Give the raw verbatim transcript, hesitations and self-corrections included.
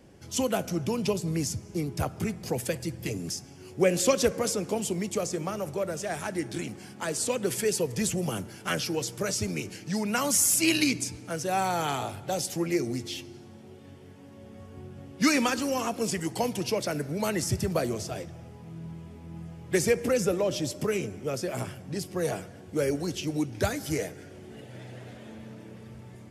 so that you don't just misinterpret prophetic things. When such a person comes to meet you as a man of God and say, I had a dream, I saw the face of this woman and she was pressing me, you now seal it and say, ah, that's truly a witch. You imagine what happens if you come to church and the woman is sitting by your side. They say, praise the Lord, she's praying. You are saying, ah, this prayer, you are a witch, you would die here.